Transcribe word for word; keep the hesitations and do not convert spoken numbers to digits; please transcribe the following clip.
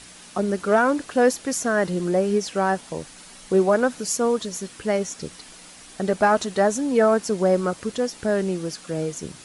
On the ground close beside him lay his rifle, where one of the soldiers had placed it, and about a dozen yards away Maputa's pony was grazing.